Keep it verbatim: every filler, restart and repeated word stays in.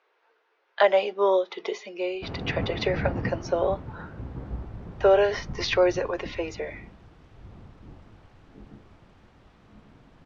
Unable to disengage the trajector from the console, Thodas destroys it with a phaser.